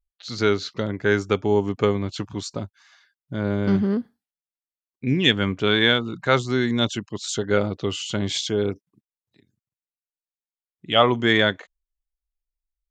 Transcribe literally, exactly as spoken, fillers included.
czy szklanka jest do połowy pełna, czy pusta. E, Mhm. nie wiem, to ja, każdy inaczej postrzega to szczęście. Ja lubię, jak